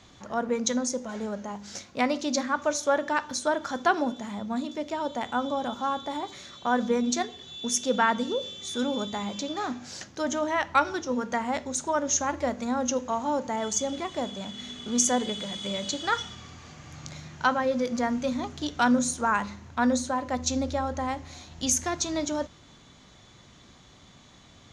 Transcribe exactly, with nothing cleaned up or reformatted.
और व्यंजनों से पहले होता है, यानी कि जहाँ पर स्वर का स्वर खत्म होता है वहीं पे क्या होता है, अंग और ह आता है और व्यंजन उसके बाद ही शुरू होता है, ठीक ना। तो जो है अंग जो होता है उसको अनुस्वार कहते हैं और जो अह होता है उसे हम क्या कहते हैं, विसर्ग कहते हैं, ठीक ना। अब आइए जानते हैं कि अनुस्वार अनुस्वार का चिन्ह क्या होता है। इसका चिन्ह जो है